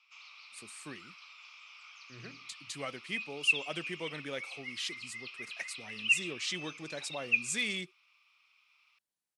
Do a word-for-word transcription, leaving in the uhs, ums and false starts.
for free mm-hmm. t- to other people. So other people are going to be like, holy shit, he's worked with X, Y, and Z, or she worked with X, Y, and Z.